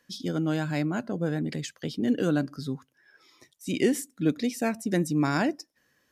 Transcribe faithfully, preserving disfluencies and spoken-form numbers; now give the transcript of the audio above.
ihre neue Heimat, darüber werden wir gleich sprechen, in Irland gesucht. Sie ist glücklich, sagt sie, wenn sie malt,